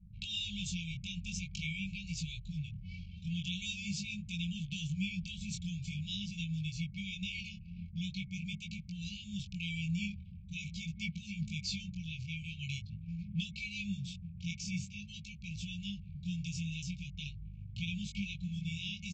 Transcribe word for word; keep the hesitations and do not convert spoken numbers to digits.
Todos los habitantes a que vengan y se vacunen. Como ya lo dicen, tenemos dos mil dosis confirmadas en el municipio de Neira, lo que permite que podamos prevenir cualquier tipo de infección por la fiebre amarilla. No queremos que exista otra persona con desenlace fatal. Queremos que la comunidad